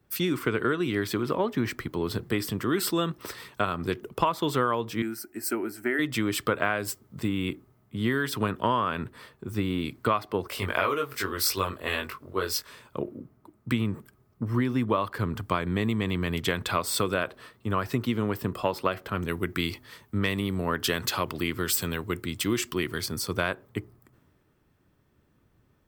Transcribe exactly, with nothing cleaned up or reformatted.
few, for the early years, it was all Jewish people. It was based in Jerusalem. Um, the apostles are all Jews, so it was very Jewish. But as the years went on, the gospel came out of Jerusalem and was uh, being really welcomed by many, many, many Gentiles, so that, you know, I think even within Paul's lifetime, there would be many more Gentile believers than there would be Jewish believers. And so that it